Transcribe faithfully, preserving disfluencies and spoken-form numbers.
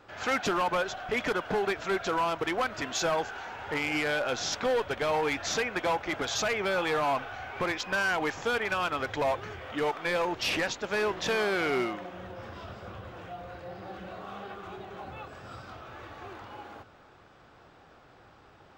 Through to Roberts, he could have pulled it through to Ryan, but he went himself. He uh, has scored the goal. He'd seen the goalkeeper save earlier on, but it's now with thirty-nine on the clock, York nil, Chesterfield two.